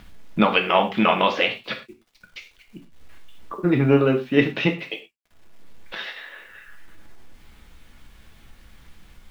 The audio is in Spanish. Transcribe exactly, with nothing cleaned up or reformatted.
No, pues no, no, no sé. ¿Cuáles son las siete?